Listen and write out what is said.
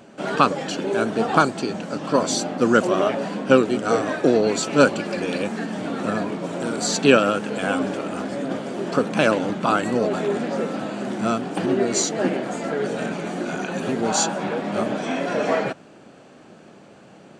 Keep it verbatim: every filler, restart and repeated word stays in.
punt, and we punted across the river, holding our oars vertically, uh, steered and uh, propelled by Norman. Uh, he was, uh, he was um,